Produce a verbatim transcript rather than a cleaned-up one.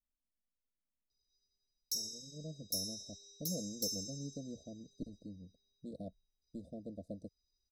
โอ้น่าสนใจมากครับมันเหมือนแบบเหมือนเรื่องนี้จะมีความกึ่งๆมีแอบมีความเป็นแบบแฟนตา